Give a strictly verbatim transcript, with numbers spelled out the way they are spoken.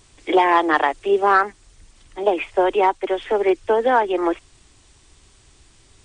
la narrativa, la historia, pero sobre todo hay emociones